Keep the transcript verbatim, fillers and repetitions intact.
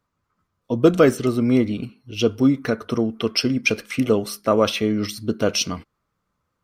"Obydwaj zrozumieli, że bójka, którą toczyli przed chwilą, stała się już zbyteczna."